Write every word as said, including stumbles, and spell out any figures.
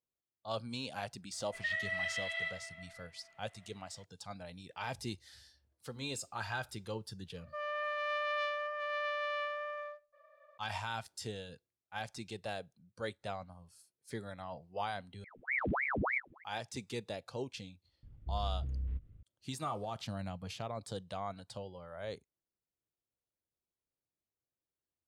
of me, I have to be selfish and give myself the best of me first. I have to give myself the time that I need. I have to, for me, it's I have to go to the gym. I have to, I have to get that breakdown of figuring out why I'm doing it. I have to get that coaching. Uh, he's not watching right now, but shout out to Don Natola, right?